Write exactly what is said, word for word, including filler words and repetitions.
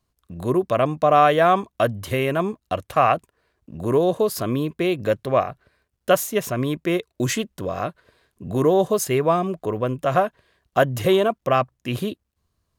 गुरुपरम्परायाम् अध्ययनम् अर्थात् गुरोः समीपे गत्वा तस्य समीपे उषित्वा गुरोः सेवां कुर्वन्तः अध्ययनप्राप्तिः